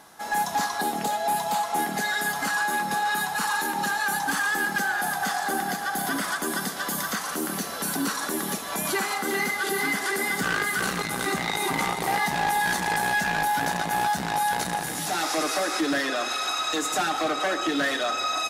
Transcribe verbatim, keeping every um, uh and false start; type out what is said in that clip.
It's time for the percolator.